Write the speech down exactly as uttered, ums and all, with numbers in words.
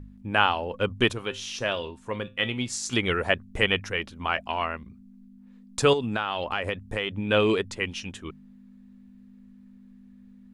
Now, a bit of a shell from an enemy slinger had penetrated my arm. Till now I had paid no attention to it.